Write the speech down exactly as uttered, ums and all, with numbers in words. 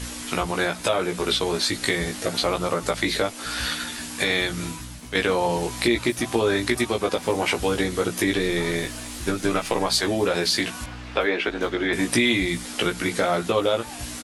una moneda estable, por eso vos decís que estamos hablando de renta fija. Eh, pero ¿qué, qué tipo de, ¿en qué tipo de plataforma yo podría invertir eh, de, de una forma segura? Es decir, está bien, yo entiendo que el U S D T replica al dólar,